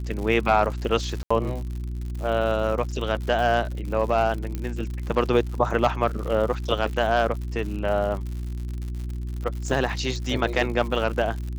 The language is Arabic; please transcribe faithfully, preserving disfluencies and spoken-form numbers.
نويبع، رحت راس شيطان، آه رحت الغردقه اللي هو بقى ننزل برضه بقيت البحر الاحمر. آه رحت الغردقه، رحت ال رحت سهل حشيش، دي مكان جنب الغردقه.